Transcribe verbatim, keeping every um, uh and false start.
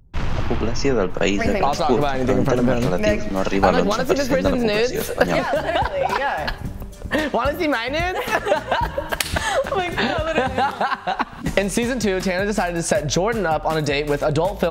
La població del país ha crescut, però en termes relatius no arriba a l'onze per cent de la població espanyola. Wanna see my nudes? Oh my god, literally. In season two, Tanner decided to set Jordan up on a date with adult film